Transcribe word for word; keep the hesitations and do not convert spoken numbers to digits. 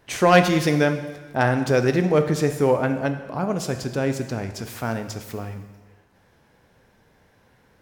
tried using them, and uh, they didn't work as they thought. And, and I want to say today's a day to fan into flame.